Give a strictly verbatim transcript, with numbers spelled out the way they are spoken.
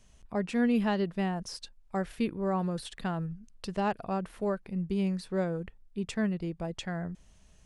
Our journey had advanced, our feet were almost come to that odd fork in being's road, eternity by term.